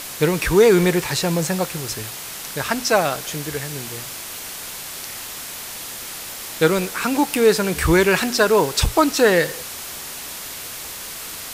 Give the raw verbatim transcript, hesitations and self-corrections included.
여러분, 교회의 의미를 다시 한번 생각해 보세요. 한자 준비를 했는데요. 여러분, 한국교회에서는 교회를 한자로 첫 번째